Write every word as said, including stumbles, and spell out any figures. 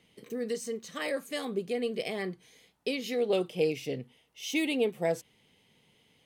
through this entire film, beginning to end, is your location. Shooting impressive.